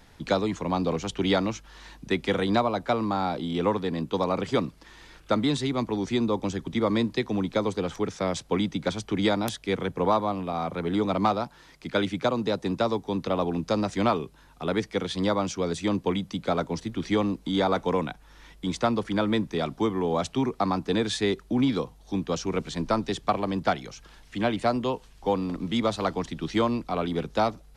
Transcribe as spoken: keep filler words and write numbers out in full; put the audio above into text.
informando a los asturianos de que reinaba la calma y el orden en toda la región. También se iban produciendo consecutivamente comunicados de las fuerzas políticas asturianas que reprobaban la rebelión armada, que calificaron de atentado contra la voluntad nacional, a la vez que reseñaban su adhesión política a la Constitución y a la corona, instando finalmente al pueblo astur a mantenerse unido junto a sus representantes parlamentarios, finalizando con vivas a la Constitución, a la libertad